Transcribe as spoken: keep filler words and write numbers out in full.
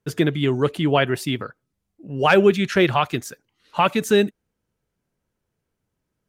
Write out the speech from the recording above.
is going to be a rookie wide receiver. Why would you trade Hockenson? Hockenson